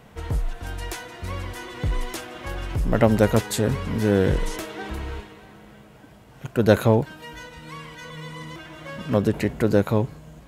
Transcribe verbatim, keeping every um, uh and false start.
Madam দেখাচ্ছে যে একটু দেখাও, নদীটি একটু দেখাও।